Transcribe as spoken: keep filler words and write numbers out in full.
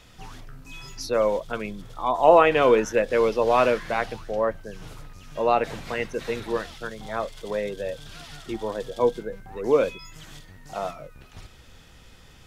So, I mean, all I know is that there was a lot of back and forth and a lot of complaints that things weren't turning out the way that people had hoped that they would. Uh,